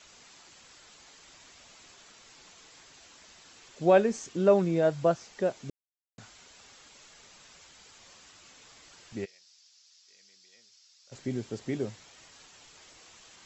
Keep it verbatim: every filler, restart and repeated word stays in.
¿Cuál es la unidad básica de... Bien, bien, bien, bien. Estás pilo, estás pilo.